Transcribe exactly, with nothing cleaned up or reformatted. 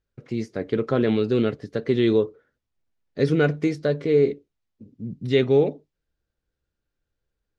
artista, quiero que hablemos de un artista que yo digo, es un artista que llegó